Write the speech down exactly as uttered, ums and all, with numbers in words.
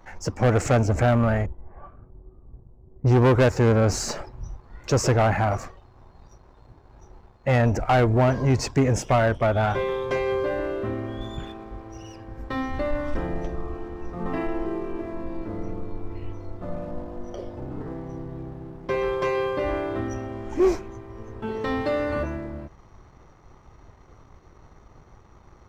supportive friends and family, you will get through this just like I have. And I want you to be inspired by that.